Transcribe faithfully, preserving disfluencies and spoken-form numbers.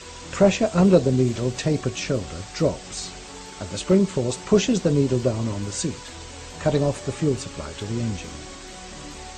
Pressure under the needle tapered shoulder drops, and the spring force pushes the needle down on the seat, cutting off the fuel supply to the engine.